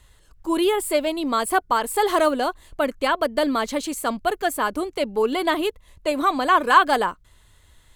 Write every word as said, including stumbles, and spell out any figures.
Courier सेवेनी माझं parcel हरवलं पण त्याबद्दल माझ्याशी संपर्क साधून ते बोलले नाहीत तेव्हा मला राग आला.